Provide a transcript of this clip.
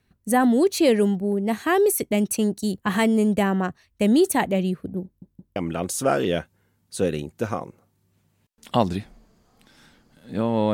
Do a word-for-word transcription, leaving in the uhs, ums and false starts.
Za mu wuce rumbu na Hamisu ɗan Tinki a hannun dama da mita ɗari hudu. Hemland Sverige så är det inte han. Aldrig. Jag